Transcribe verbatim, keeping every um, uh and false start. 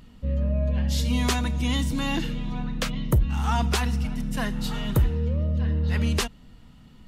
She ain't run against me. Our bodies get to touching. Baby,